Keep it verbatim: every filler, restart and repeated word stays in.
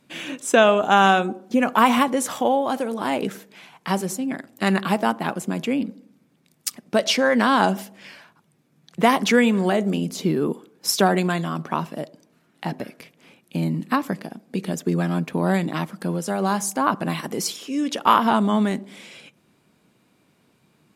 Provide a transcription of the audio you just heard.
So, um, you know, I had this whole other life as a singer, and I thought that was my dream. But sure enough, that dream led me to starting my nonprofit, Epic, in Africa, because we went on tour and Africa was our last stop. And I had this huge aha moment